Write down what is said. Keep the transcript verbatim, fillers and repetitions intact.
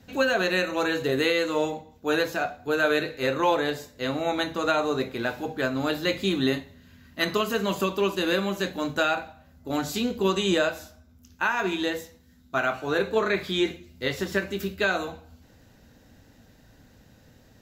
Puede haber errores de dedo, puede, puede haber errores en un momento dado de que la copia no es legible. Entonces nosotros debemos de contar con cinco días hábiles para poder corregir ese certificado